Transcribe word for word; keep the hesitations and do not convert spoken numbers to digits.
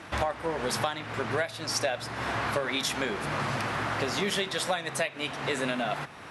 Parkour was finding progression steps for each move, because usually just learning the technique isn't enough.